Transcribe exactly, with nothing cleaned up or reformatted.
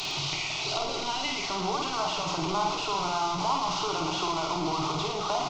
Ja, det här är liksom vår generation, så de här personerna, barn och stora personer, ombord på ett rymdskepp.